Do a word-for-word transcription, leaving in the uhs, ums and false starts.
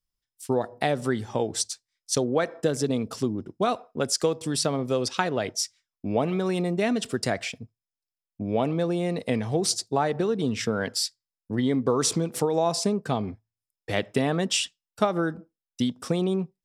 for every host. So what does it include? Well, let's go through some of those highlights. one million dollars in damage protection, one million dollars in host liability insurance, reimbursement for lost income, pet damage covered, deep cleaning,